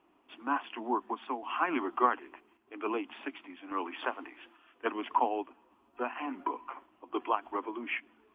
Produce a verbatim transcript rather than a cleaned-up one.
His masterwork was so highly regarded in the late sixties and early seventies that it was called the Handbook of the Black Revolution.